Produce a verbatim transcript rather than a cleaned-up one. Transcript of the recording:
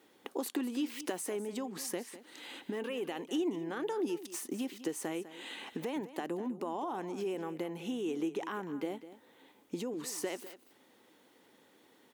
och skulle gifta sig med Josef. Men redan innan de gift, gifte sig väntade hon barn genom den helige ande. Josef